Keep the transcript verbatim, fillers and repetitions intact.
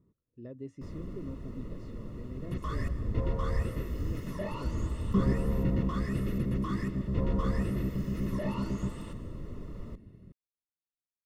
La decisión de no publicación deberá ser